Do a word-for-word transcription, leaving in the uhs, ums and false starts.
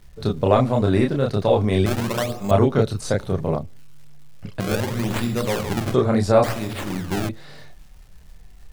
uit het belang van de leden, uit het algemeen ledenbelang, maar ook uit het sectorbelang. En wij geloven dat als beroepsorganisatie